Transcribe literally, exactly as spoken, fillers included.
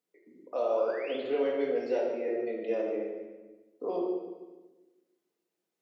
अ, increment भी मिल जाती है इंडिया में। तो